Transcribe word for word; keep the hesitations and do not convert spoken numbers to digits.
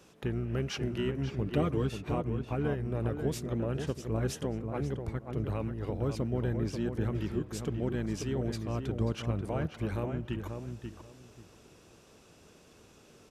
den Menschen geben. Und dadurch haben alle in einer großen Gemeinschaftsleistung angepackt und haben ihre Häuser modernisiert. Wir haben die höchste Modernisierungsrate deutschlandweit. Wir haben die